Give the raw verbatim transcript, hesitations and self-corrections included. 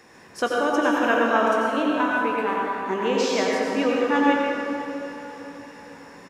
Supporting affordable housing in Africa and Asia to build one hundred